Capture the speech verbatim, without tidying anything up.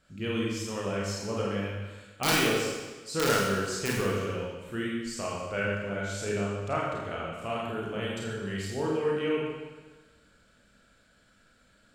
Gillies, Snorlax, Weatherman, Adios, Surrender, Skibrojo, Free, Soft, Backlash, Sadon, Doctor God, Fokker, Lantern, Reese, Warlord, Yob,